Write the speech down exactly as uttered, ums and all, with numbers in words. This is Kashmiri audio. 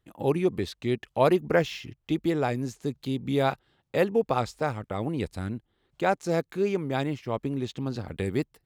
Oreo biscuit, اورِک brush tip A liner تہٕ کییا اٮ۪لبو پاستا ہٹاوُن یژھان، کیٛاہ ژٕ ہٮ۪کہٕ یِم میانہِ شاپنگ لسٹہٕ منٛز ہٹٲوِتھ؟